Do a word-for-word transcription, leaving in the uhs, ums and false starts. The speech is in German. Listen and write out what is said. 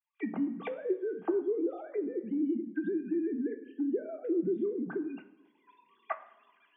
Die Preise für Solarenergie sind in den letzten Jahren gesunken.